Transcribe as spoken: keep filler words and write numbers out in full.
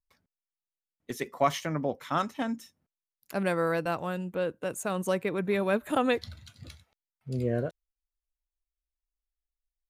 Is it questionable content? I've never read that one, but that sounds like it would be a webcomic. Yeah.